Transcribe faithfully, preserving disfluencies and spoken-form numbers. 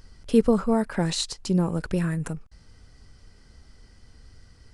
People who are crushed do not look behind them.